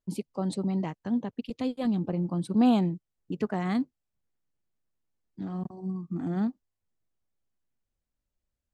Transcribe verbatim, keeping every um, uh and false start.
si konsumen datang tapi kita yang nyamperin konsumen gitu kan. Oh, heeh.